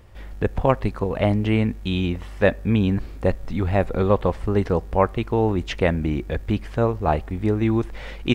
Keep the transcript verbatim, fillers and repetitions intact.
The particle engine is uh, means that you have a lot of little particle which can be a pixel, like we will use. It